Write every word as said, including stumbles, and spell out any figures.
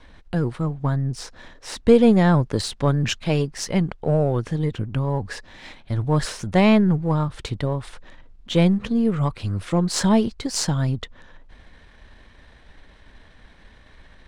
over once, spilling out the sponge cakes and all the little dogs, and was then wafted off, gently rocking from side to side.